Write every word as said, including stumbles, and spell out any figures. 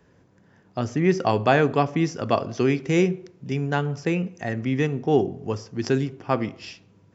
a series of biographies about Zoe Tay Lim Nang Seng and Vivien Goh was recently published